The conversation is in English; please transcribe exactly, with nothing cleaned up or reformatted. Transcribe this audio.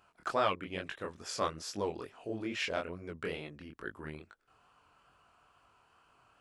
A cloud began to cover the sun slowly, wholly shadowing the bay in deeper green.